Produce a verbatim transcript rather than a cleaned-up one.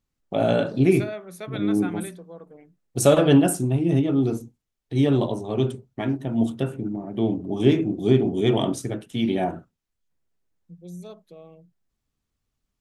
فليه؟ بسبب بسبب الناس يعني عملته برضه يعني. بسبب الناس ان هي هي اللي هي اللي اظهرته، مع انه كان مختفي ومعدوم، وغيره وغيره وغيره امثله كتير يعني. بالظبط اه.